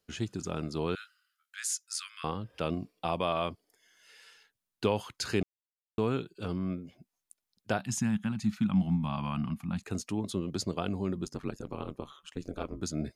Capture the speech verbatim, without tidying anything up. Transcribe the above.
Geschichte sein soll, bis Sommer dann aber doch trainieren soll. Ähm, da ist ja relativ viel am Rumbabern und vielleicht kannst du uns so ein bisschen reinholen, du bist da vielleicht einfach, einfach schlicht und ergreifend ein bisschen